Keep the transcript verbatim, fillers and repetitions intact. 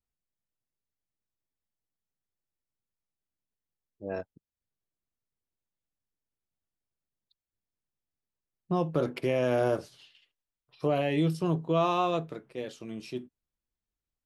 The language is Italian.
Eh, No, perché cioè, io sono qua perché sono in città,